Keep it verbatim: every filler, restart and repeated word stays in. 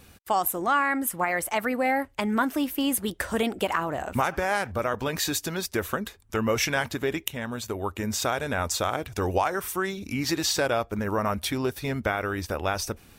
False alarms, wires everywhere, and monthly fees we couldn't get out of. My bad, but our Blink system is different. They're motion-activated cameras that work inside and outside. They're wire-free, easy to set up, and they run on two lithium batteries that last up